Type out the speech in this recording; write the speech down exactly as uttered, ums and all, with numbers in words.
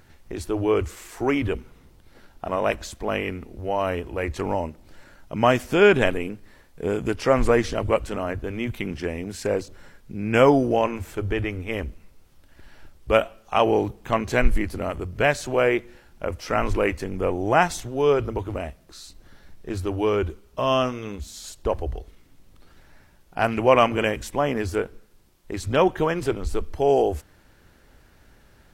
is the word freedom. And I'll explain why later on. And my third heading, uh, the translation I've got tonight, the New King James, says, no one forbidding him. But I will contend for you tonight, the best way of translating the last word in the book of Acts is the word unstoppable. And what I'm going to explain is that it's no coincidence that Paul